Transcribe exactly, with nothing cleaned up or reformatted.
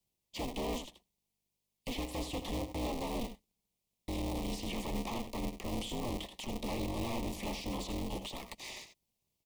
Contoh, ich habe fast getrunken dabei. Leo ließ sich auf eine Parkbank plumpsen und zog drei Limonadeflaschen aus seinem Rucksack.